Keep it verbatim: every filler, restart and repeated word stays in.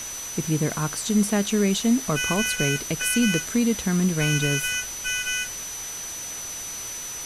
if either oxygen saturation or pulse rate exceed the predetermined ranges.